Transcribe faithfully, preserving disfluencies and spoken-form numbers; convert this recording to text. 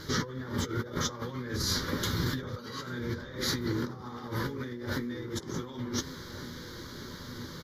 χρόνια από τους Ολυμπιακούς Αγώνες χίλια οκτακόσια ενενήντα έξι να βγουν οι Αθηναίοι στους δρόμους